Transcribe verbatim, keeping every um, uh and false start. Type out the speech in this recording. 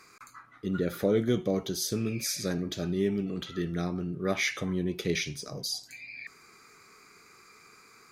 In der Folge baute Simmons sein Unternehmen unter dem Namen Rush Communications aus.